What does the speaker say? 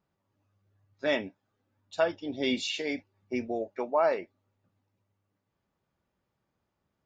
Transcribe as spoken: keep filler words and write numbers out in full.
Then, taking his sheep, he walked away.